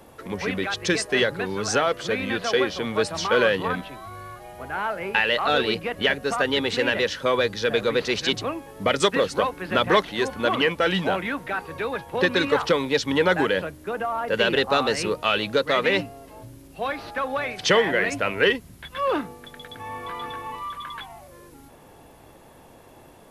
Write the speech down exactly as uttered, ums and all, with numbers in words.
Musi być czysty jak łza przed jutrzejszym wystrzeleniem. Ale Oli, jak dostaniemy się na wierzchołek, żeby go wyczyścić? Bardzo prosto. Na bloki jest nawinięta lina. Ty tylko wciągniesz mnie na górę. To dobry pomysł, Oli. Gotowy? Wciągaj, Stanley.